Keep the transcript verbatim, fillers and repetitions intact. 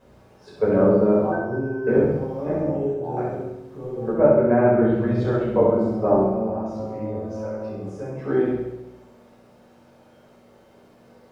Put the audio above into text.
Spinoza. If and why? Professor Nasr's research focuses on philosophy in the seventeenth century,